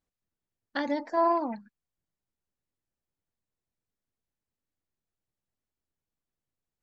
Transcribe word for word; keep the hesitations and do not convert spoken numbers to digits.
Ah, d'accord.